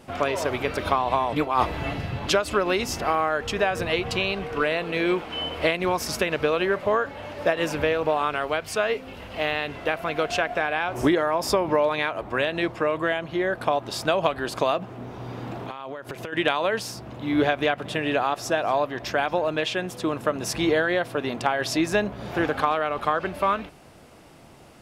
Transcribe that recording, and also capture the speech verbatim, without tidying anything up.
place that we get to call home. Wow. Just released our two thousand eighteen brand new annual sustainability report that is available on our website, and definitely go check that out. We are also rolling out a brand new program here called the Snow Huggers Club, uh, where for thirty dollars you have the opportunity to offset all of your travel emissions to and from the ski area for the entire season through the Colorado Carbon Fund.